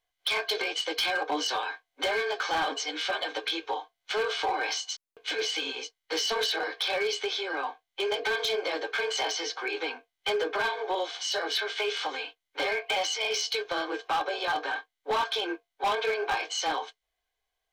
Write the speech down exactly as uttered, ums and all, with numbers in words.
captivates the terrible czar. There in the clouds in front of the people, through forests, through seas, the sorcerer carries the hero. In the dungeon there the princess is grieving, and the brown wolf serves her faithfully. There is a stupa with Baba Yaga, walking, wandering by itself.